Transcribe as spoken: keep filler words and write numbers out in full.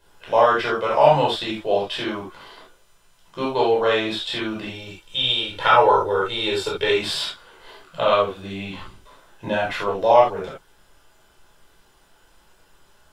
larger, but almost equal to Google raised to the e power, where e is the base of the natural logarithm.